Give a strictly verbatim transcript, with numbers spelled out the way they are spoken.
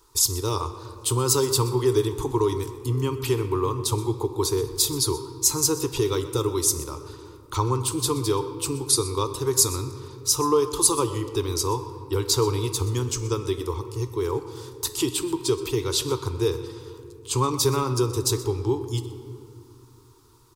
있습니다. 주말 사이 전국에 내린 폭우로 인해 인명피해는 물론 전국 곳곳에 침수, 산사태 피해가 잇따르고 있습니다. 강원 충청 지역 충북선과 태백선은 선로에 토사가 유입되면서 열차 운행이 전면 중단되기도 했고요. 특히 충북 지역 피해가 심각한데 중앙재난안전대책본부